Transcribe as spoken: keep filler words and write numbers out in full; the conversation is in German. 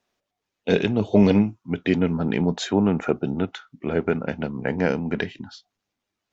Erinnerungen, mit denen man Emotionen verbindet, bleiben einem länger im Gedächtnis.